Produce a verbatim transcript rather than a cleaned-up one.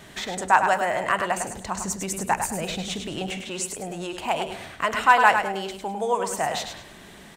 about whether an adolescent pertussis booster vaccination should be introduced in the U K and highlight the need for more research